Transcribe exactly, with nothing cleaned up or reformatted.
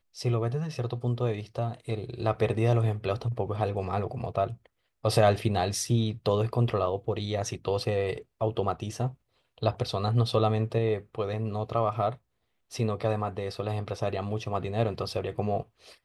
Si lo ves desde cierto punto de vista, el- la pérdida de los empleos tampoco es algo malo como tal. O sea, al final, si todo es controlado por I A, si todo se automatiza, las personas no solamente pueden no trabajar, sino que además de eso las empresas harían mucho más dinero. Entonces habría como